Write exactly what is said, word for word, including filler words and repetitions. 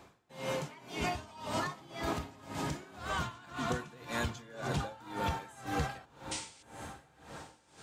Birthday, Andrea. I love you.